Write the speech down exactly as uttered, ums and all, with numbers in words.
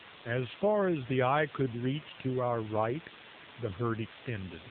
As far as the eye could reach to our right, the herd extended.